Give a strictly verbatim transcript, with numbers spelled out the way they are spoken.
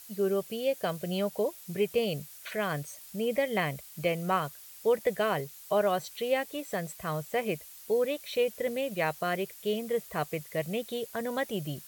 यूरोपीय कंपनियों को ब्रिटेन, फ्रांस, नीदरलैंड, डेनमार्क, पुर्तगाल और ऑस्ट्रिया की संस्थाओं सहित पूरे क्षेत्र में व्यापारिक केंद्र स्थापित करने की अनुमति दी।